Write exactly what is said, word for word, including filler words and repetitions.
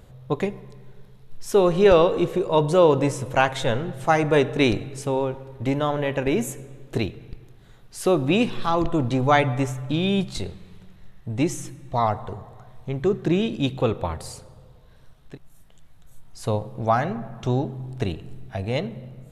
Okay. So here if you observe this fraction five by three, so denominator is three. So we have to divide this each this part into three equal parts. So one, two, three. Again